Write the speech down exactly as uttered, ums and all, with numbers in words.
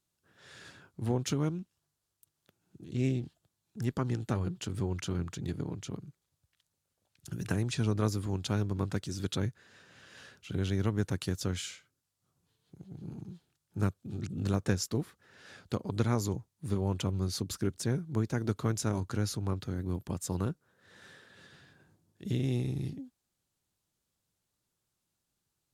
Włączyłem i nie pamiętałem, czy wyłączyłem, czy nie wyłączyłem. Wydaje mi się, że od razu wyłączałem, bo mam taki zwyczaj, że jeżeli robię takie coś na, dla testów, to od razu wyłączam subskrypcję, bo i tak do końca okresu mam to jakby opłacone. I